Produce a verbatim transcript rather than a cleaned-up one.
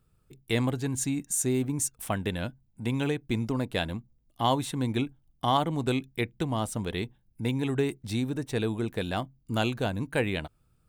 Emergency savings ഫണ്ടിന് നിങ്ങളെ പിന്തുണയ്ക്കാനും ആവശ്യമെങ്കിൽ ആറ് മുതൽ എട്ട് മാസം വരെ നിങ്ങളുടെ ജീവിതച്ചെലവുകൾക്കെല്ലാം നൽകാനും കഴിയണം.